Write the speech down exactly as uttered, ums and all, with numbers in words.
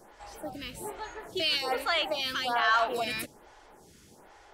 Just like a nice fan, just like fan find out what it's